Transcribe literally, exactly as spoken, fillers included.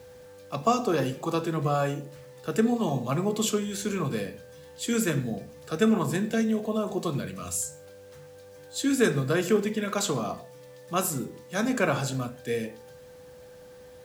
アパートや一戸建ての場合、建物を丸ごと所有するので、修繕も建物全体に行うことになります。修繕の代表的な箇所は、まず屋根から始まって、